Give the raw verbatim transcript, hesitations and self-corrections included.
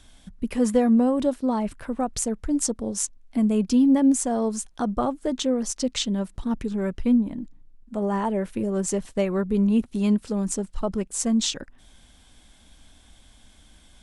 because their mode of life corrupts their principles, and they deem themselves above the jurisdiction of popular opinion. The latter feel as if they were beneath the influence of public censure,